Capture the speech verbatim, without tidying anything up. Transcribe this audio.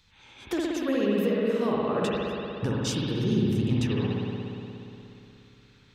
Does it rain very hard? Though she believed the interim.